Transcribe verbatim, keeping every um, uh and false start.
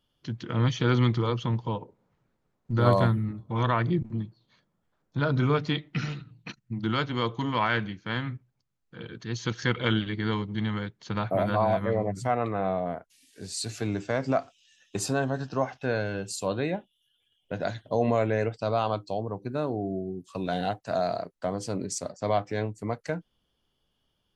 تبقى ماشية لازم تبقى لابسة نقاب. ده اه. كان حوار عاجبني. لا دلوقتي دلوقتي بقى كله عادي، فاهم؟ آه، تحس الخير قل كده والدنيا بقت سداح مداح زي انا ما ايوه انا بنقول. فعلا انا الصيف اللي فات، لا السنه اللي فاتت رحت السعوديه. كانت اول مره ليا رحت بقى، عملت عمره وكده وخل يعني قعدت بتاع مثلا س- سبع ايام في مكه.